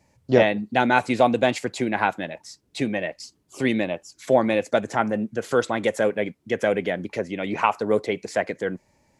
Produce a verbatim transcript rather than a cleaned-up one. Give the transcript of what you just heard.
Yeah. And now Matthew's on the bench for two and a half minutes, two minutes, three minutes, four minutes by the time the, the first line gets out, gets out again, because, you know, you have to rotate the second, third.